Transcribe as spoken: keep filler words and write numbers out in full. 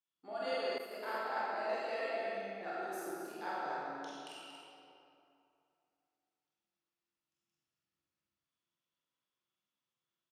ma ọ na-ewete aka n'elekere iri na otu nke abalị.